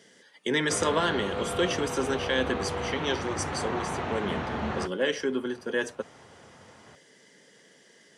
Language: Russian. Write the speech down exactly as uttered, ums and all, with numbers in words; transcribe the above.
Иными словами, устойчивость означает обеспечение жизнеспособности планеты, позволяющей удовлетворять потребности